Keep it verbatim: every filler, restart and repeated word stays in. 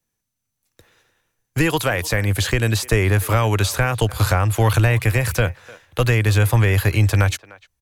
Wereldwijd zijn in verschillende steden vrouwen de straat opgegaan voor gelijke rechten. Dat deden ze vanwege internationale